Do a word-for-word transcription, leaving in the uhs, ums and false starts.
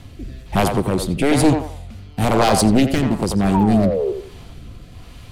Hasbrook Heights, New Jersey. I had a lousy weekend because my New England